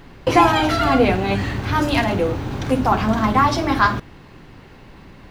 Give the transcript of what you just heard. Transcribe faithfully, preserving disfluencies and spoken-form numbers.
ใช่ค่ะเดี๋ยวยังไงถ้ามีอะไรเดี๋ยวติดต่อทางไลน์ได้ใช่ไหมคะ